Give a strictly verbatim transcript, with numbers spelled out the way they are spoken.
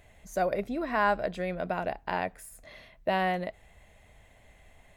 So if you have a dream about an ex, then